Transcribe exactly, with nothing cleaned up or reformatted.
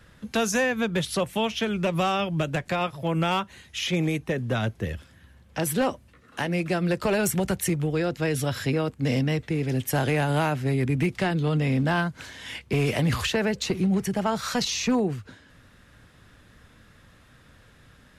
הזה, ובסופו של דבר, בדקה האחרונה, שינית את דעתך. אז לא. אני גם לכל היוזמות הציבוריות והאזרחיות נהניתי, ולצערי הרב, ידידי כאן לא נהנה. אני חושבת שאימוץ זה דבר חשוב.